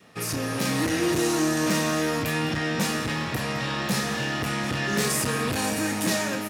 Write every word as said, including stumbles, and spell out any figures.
Listen, I forget